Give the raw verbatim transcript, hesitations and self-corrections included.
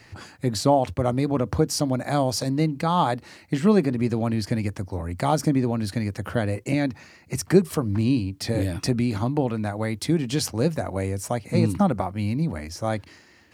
exalt, but I'm able to put someone else. And then God is really going to be the one who's going to get the glory. God's going to be the one who's going to get the credit. And it's good for me to, yeah. to be humbled in that way too, to just live that way. It's like, hey, mm. it's not about me anyways. Like,